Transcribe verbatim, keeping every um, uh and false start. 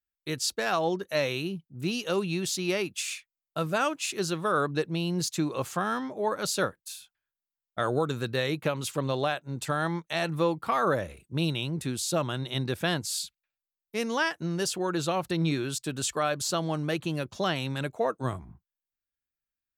It's spelled A V O U C H. Avouch is a verb that means to affirm or assert. Our word of the day comes from the Latin term advocare, meaning to summon in defense. In Latin, this word is often used to describe someone making a claim in a courtroom.